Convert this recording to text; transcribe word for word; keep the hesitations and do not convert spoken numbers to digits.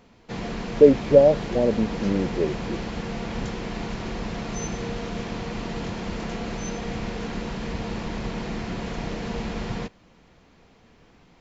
They just want to be communicated to.